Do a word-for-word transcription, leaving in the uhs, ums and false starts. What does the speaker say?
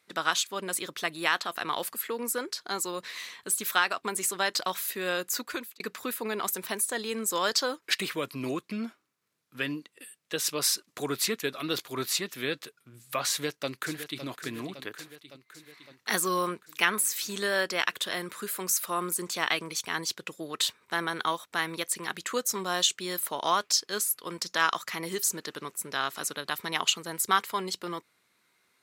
überrascht wurden, dass ihre Plagiate auf einmal aufgeflogen sind. Also ist die Frage, ob man sich soweit auch für zukünftige Prüfungen aus dem Fenster lehnen sollte. Stichwort Noten. Wenn das, was produziert wird, anders produziert wird, was wird dann künftig noch benotet? Also ganz viele der aktuellen Prüfungsformen sind ja eigentlich gar nicht bedroht, weil man auch beim jetzigen Abitur zum Beispiel vor Ort ist und da auch keine Hilfsmittel benutzen darf. Also da darf man ja auch schon sein Smartphone nicht benutzen.